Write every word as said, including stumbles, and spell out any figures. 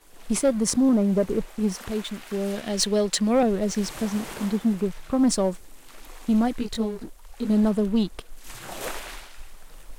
He said this morning that if his patient were as well tomorrow as his present condition gives promise of, he might be told in another week.